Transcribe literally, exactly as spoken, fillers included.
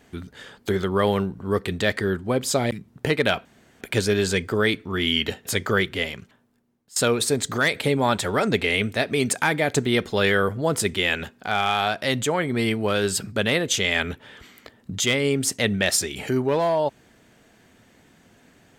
through the Rowan, Rook, and Deckard website. Pick it up because it is a great read. It's a great game. So since Grant came on to run the game, that means I got to be a player once again. Uh, and joining me was Banana Chan, James, and Messi, who will all